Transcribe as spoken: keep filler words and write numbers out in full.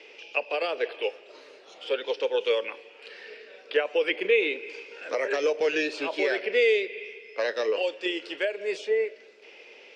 απαράδεκτο στον εικοστό πρώτο αιώνα. Και αποδεικνύει, Παρακαλώ πολύ, αποδεικνύει Παρακαλώ. ότι η κυβέρνηση